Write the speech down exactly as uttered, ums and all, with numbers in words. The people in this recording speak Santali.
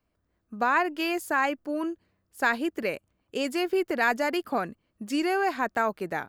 ᱵᱟᱨ ᱜᱮ ᱥᱟᱭ ᱯᱩᱱ ᱥᱟᱹᱦᱤᱛ ᱨᱮ ᱮᱡᱮᱵᱷᱤᱛ ᱨᱟᱡᱽᱟᱹᱨᱤ ᱠᱷᱚᱱ ᱡᱤᱨᱟᱹᱣ ᱮ ᱦᱟᱛᱟᱣ ᱠᱮᱫᱟ ᱾